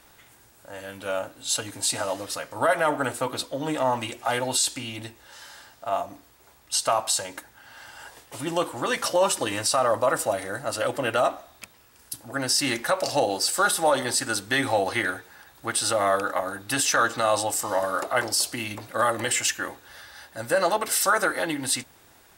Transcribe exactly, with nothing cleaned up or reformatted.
and uh, so you can see how that looks like. But right now we're going to focus only on the idle speed um, stop sync. If we look really closely inside our butterfly here, as I open it up, we're going to see a couple holes. First of all, you're going to see this big hole here, which is our, our discharge nozzle for our idle speed, or idle mixture screw. And then a little bit further in, you can see